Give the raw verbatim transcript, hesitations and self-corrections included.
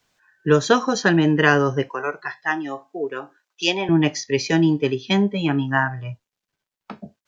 Los ojos almendrados de color castaño oscuro tienen una expresión inteligente y amigable.